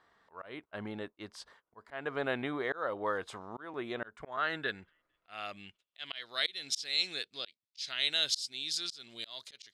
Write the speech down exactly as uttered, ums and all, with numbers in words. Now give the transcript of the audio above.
right? I mean, it, it's we're kind of in a new era where it's really intertwined. And um, am I right in saying that, like, China sneezes and we all catch a